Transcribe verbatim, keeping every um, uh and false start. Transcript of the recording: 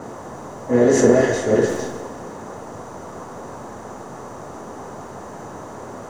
أنا لسه باحث وعرفت.